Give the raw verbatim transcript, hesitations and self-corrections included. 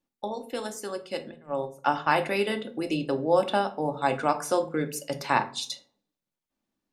All phyllosilicate minerals are hydrated with either water or hydroxyl groups attached.